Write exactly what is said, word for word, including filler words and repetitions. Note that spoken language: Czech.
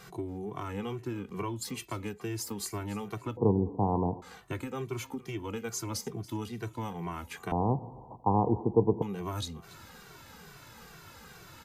a jenom ty vroucí špagety s tou slaninou takhle promícháme. Jak je tam trošku té vody, tak se vlastně utvoří taková omáčka a už se to potom nevaří.